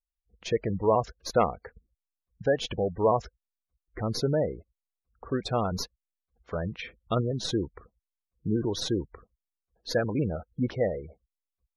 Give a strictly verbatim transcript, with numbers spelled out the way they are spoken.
chicken broth stock, vegetable broth, consommé, croutons, French onion soup, noodle soup, semolina U K.